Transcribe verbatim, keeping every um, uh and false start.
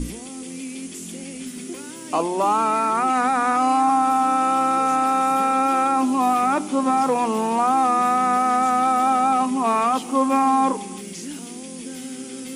الله أكبر الله أكبر.